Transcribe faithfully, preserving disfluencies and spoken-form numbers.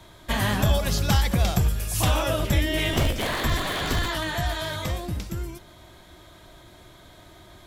Notice like a hurricane.